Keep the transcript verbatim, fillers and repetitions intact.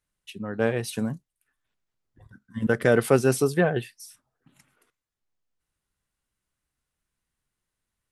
Nordeste, né? Ainda quero fazer essas viagens.